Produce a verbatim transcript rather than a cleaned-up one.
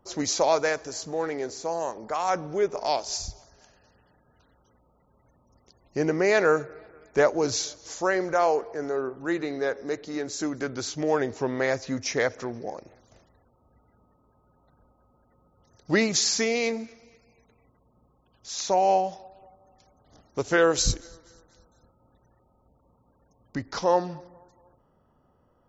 We saw that this morning in song. God with us. In a manner that was framed out in the reading that Mickey and Sue did this morning from Matthew chapter one. We've seen Saul, the Pharisee, become